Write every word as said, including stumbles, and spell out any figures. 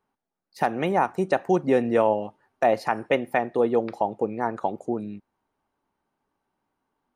ฉันไม่อยากที่จะพูดเยินยอแต่ฉันเป็นแฟนตัวยงของผลงานของคุณ